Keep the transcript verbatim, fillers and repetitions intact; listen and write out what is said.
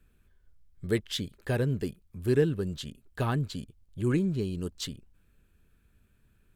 வெட்சி கரந்தை விறல்வஞ்சி காஞ்சி யுழிஞைநொச்சி